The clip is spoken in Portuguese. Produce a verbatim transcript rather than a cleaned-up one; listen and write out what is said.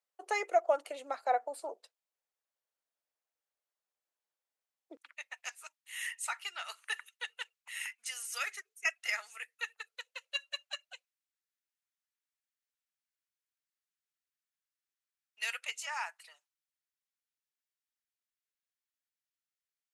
Tá aí pra quando que eles marcaram a consulta? Só que não. dezoito de setembro. Neuropediatra.